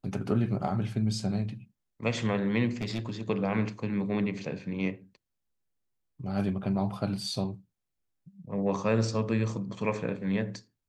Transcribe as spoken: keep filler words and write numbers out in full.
انت بتقول لي عامل فيلم السنه دي؟ ماشي، مع مين في سيكو سيكو اللي عامل فيلم كوميدي في الألفينيات؟ ما عادي، ما كان معاهم خالد الصاوي. هو خالد صبري ياخد بطولة في الألفينيات؟